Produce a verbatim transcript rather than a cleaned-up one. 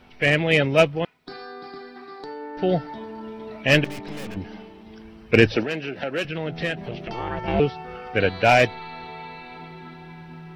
family and loved ones, and to be committed. But its original intent was to honor those that had died